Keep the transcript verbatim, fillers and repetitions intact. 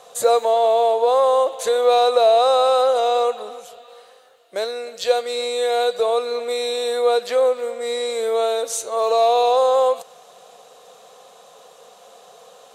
السماوات والأرض من جميع ظلمي وجرمي وإسرافي